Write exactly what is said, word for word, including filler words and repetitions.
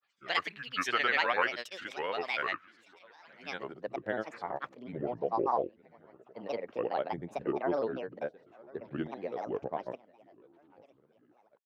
But I think you can just say that right there too as well. You know, the, the parents are often more involved in the kid. I think they don't know here, but if we didn't get that, we're